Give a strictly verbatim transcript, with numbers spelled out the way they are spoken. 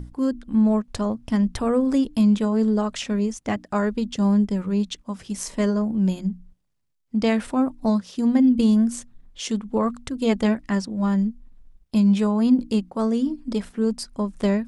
good mortal can thoroughly enjoy luxuries that are beyond the reach of his fellow men. Therefore, all human beings should work together as one, enjoying equally the fruits of their